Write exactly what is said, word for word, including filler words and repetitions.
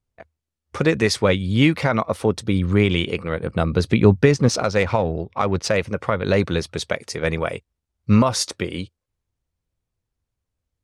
put it this way, you cannot afford to be really ignorant of numbers, but your business as a whole, I would say from the private labeler's perspective anyway, must be